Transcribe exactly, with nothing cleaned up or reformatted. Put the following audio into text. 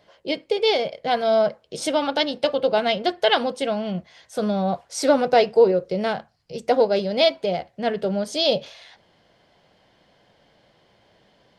言ってで、あの、柴又に行ったことがないんだったら、もちろん、その、柴又行こうよってな、行った方がいいよねってなると思うし、